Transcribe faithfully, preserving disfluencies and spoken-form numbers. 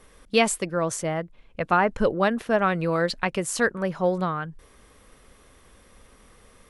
"Yes," the girl said. "If I put one foot on yours, I could certainly hold on."